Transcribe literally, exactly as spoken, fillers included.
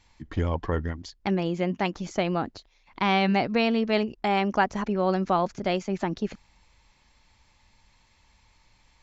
P R programs. Amazing. Thank you so much. Um, really, really um, glad to have you all involved today. So thank you for